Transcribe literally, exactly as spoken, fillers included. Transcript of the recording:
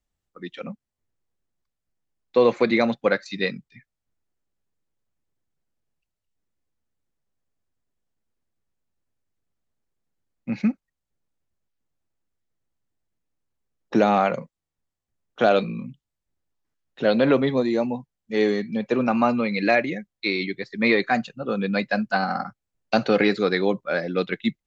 mejor dicho, ¿no? Todo fue, digamos, por accidente. Ujú. Claro, claro, n- claro, no es lo mismo, digamos, eh, meter una mano en el área que yo que sé, medio de cancha, ¿no? Donde no hay tanta, tanto riesgo de gol para el otro equipo.